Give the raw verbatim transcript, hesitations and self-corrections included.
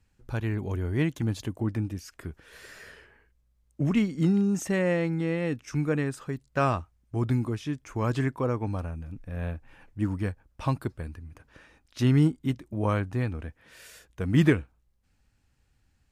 팔 일 월요일 김현철의 골든디스크. 우리 인생의 중간에 서 있다. 모든 것이 좋아질 거라고 말하는 예, 미국의 펑크 밴드입니다. 지미 잇 월드의 노래 The Middle.